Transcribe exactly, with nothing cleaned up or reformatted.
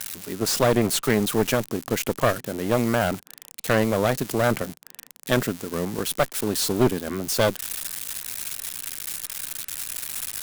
The sliding screens were gently pushed apart, and a young man, carrying a lighted lantern, entered the room, respectfully saluted him, and said,